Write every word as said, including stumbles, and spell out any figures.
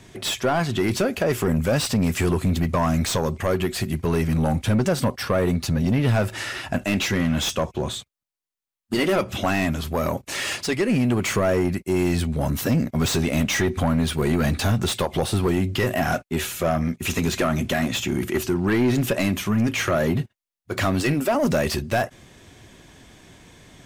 Strategy. It's okay for investing if you're looking to be buying solid projects that you believe in long term, but that's not trading to me. You need to have an entry and a stop loss. You need to have a plan as well. So getting into a trade is one thing. Obviously, the entry point is where you enter. The stop loss is where you get out if um, if you think it's going against you. If, if the reason for entering the trade becomes invalidated, that